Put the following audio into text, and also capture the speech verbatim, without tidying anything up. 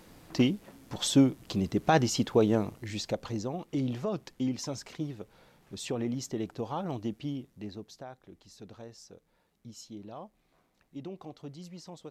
pour ceux qui n'étaient pas des citoyens jusqu'à présent, et ils votent et ils s'inscrivent sur les listes électorales en dépit des obstacles qui se dressent ici et là. Et donc entre mille huit cent soixante